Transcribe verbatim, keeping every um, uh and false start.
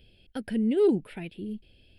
"A canoe!" cried he.